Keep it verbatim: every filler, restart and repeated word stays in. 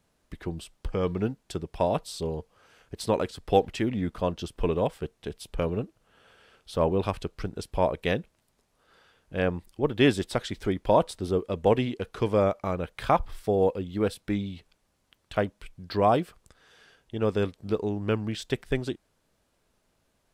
becomes permanent to the parts, so it's not like support material, you can't just pull it off, it, it's permanent. So I will have to print this part again. Um, what it is, it's actually three parts. There's a, a body, a cover, and a cap for a U S B type drive. You know, the little memory stick things that